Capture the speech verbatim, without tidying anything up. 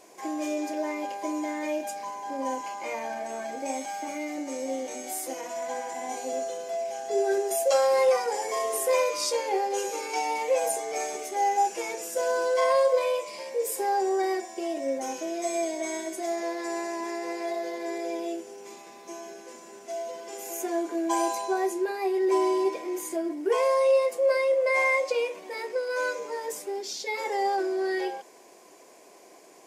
Cleaned like the night, look out on their family inside. One smile and said, surely there is no token so lovely and so well beloved as I. So great was my lead and so brilliant my magic that long was the shadow